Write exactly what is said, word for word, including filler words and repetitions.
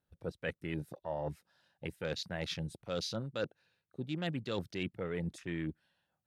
the perspective of a First Nations person, but could you maybe delve deeper into